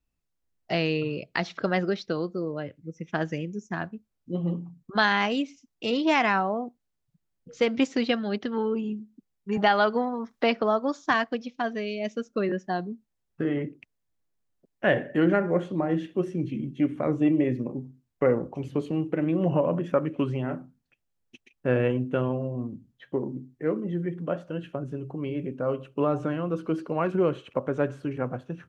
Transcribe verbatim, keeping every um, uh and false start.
É, acho que fica mais gostoso é, você fazendo, sabe? Uhum. Mas, em geral, sempre suja muito e me dá logo, um- perco logo o saco de fazer essas coisas, sabe? Sei. É, eu já gosto mais, tipo assim, de, de fazer mesmo. É, como se fosse, um, pra mim, um hobby, sabe, cozinhar. É, então, tipo, eu me divirto bastante fazendo comida e tal. E, tipo, lasanha é uma das coisas que eu mais gosto. Tipo, apesar de sujar bastante